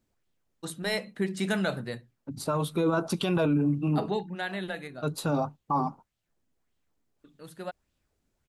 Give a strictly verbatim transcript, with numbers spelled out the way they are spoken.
उसमें फिर चिकन रख दे। अच्छा, उसके बाद चिकन डाल। अब वो भुनाने लगेगा। अच्छा। हाँ। उसके बाद